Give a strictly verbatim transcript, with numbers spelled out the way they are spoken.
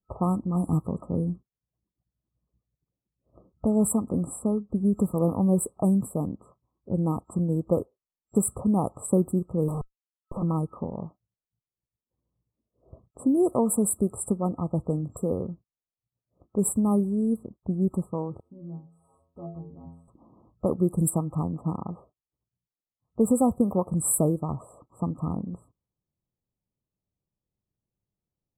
plant my apple tree. There is something so beautiful and almost ancient in that to me that just connects so deeply to my core. To me, it also speaks to one other thing too. This naive, beautiful human stubbornness that we can sometimes have. This is, I think, what can save us sometimes.